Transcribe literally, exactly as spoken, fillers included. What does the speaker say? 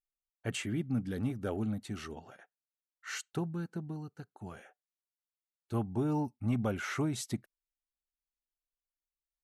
Очевидно, для них довольно тяжелое. Что бы это было такое? То был небольшой стеклянный